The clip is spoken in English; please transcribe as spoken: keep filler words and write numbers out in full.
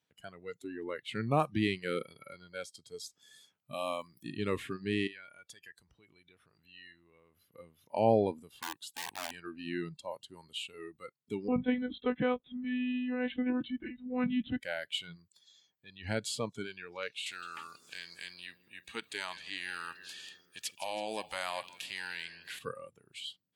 I kind of went through your lecture. Not being a, an anesthetist, um, you know, for me, I, I take a completely different view of, of all of the folks that we interview and talk to on the show. But the one thing that stuck out to me, actually there were two things. One, you took action, and you had something in your lecture, and, and you, you put down here, it's all about caring for others.